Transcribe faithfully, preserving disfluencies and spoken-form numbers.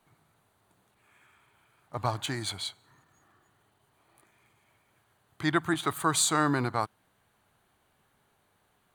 about Jesus. Peter preached the first sermon about